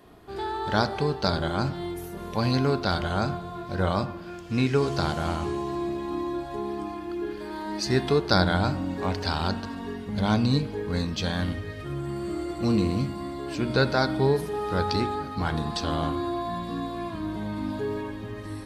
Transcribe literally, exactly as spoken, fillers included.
रातो तारा, पहेँलो तारा र नीलो तारा। सेतो तारा अर्थात् रानी वेन्चेन, उनी शुद्धताको प्रतीक मानिन्छ।